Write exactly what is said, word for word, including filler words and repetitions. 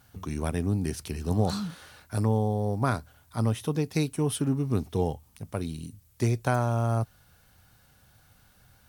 言われるんですけれども、はい、あのまああの人で提供する部分とやっぱりデータ